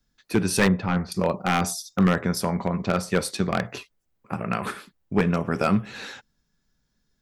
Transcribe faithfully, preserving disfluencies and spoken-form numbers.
to the same time slot as American Song Contest just to like, I don't know, win over them.